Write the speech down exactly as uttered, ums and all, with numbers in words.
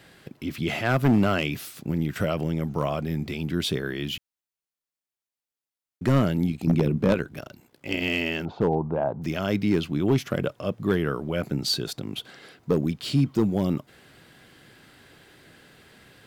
If you have a knife when you're traveling abroad in dangerous areas, gun, you can get a better gun. And so that the idea is we always try to upgrade our weapon systems, but we keep the one